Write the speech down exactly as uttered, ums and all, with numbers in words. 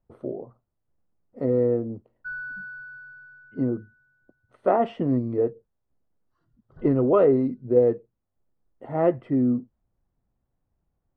before. And, you know, fashioning it in a way that had to